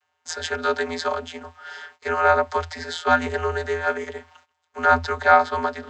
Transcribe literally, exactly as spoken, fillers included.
sacerdote misogino, che non ha rapporti sessuali che non ne deve avere. Un altro caso, ma di